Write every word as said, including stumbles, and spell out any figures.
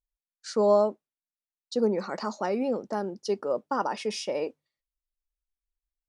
说这个女孩她怀孕了，但这个爸爸是谁？